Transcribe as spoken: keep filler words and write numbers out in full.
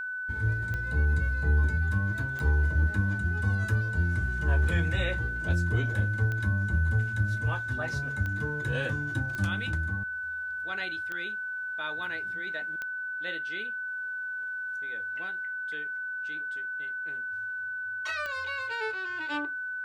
No boom there. That's good, man. It's mic placement. Yeah. Timing, one eighty-three, bar one eighty-three, that letter G. Here we go. One, two, G, two, and, and.